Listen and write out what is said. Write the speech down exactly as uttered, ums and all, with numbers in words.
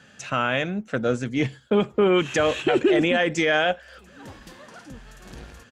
time, for those of you who don't have any idea